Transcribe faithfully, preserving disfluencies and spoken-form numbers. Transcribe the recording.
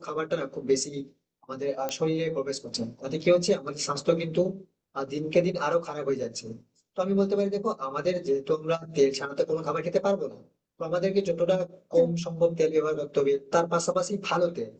খাবারটা না খুব বেশি আমাদের আহ, শরীরে প্রবেশ করছে, তাতে কি হচ্ছে আমাদের স্বাস্থ্য কিন্তু আহ, দিনকে দিন আরো খারাপ হয়ে যাচ্ছে। তো আমি বলতে পারি দেখো, আমাদের যেহেতু আমরা তেল ছাড়া তো কোনো খাবার খেতে পারবো না, তো আমাদেরকে যতটা কম সম্ভব তেল ব্যবহার করতে হবে, তার পাশাপাশি ভালো তেল,